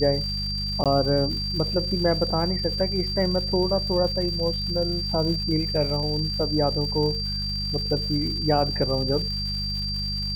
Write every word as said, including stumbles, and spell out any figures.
जाए। और मतलब कि मैं बता नहीं सकता कि इस टाइम मैं थोड़ा थोड़ा सा इमोशनल सा भी फील कर रहा हूँ उन सब यादों को, मतलब कि याद कर रहा हूँ जब।